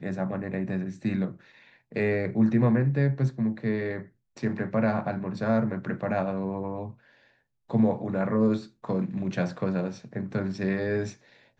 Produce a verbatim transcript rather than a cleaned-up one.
de esa manera y de ese estilo. Eh, últimamente, pues como que siempre para almorzar me he preparado como un arroz con muchas cosas. Entonces,